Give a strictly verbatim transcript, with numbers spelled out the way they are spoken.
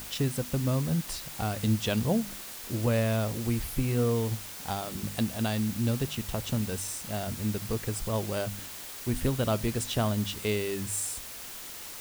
patches at the moment uh, in general, where we feel, um, and, and I know that you touch on this um, in the book as well, where we feel that our biggest challenge is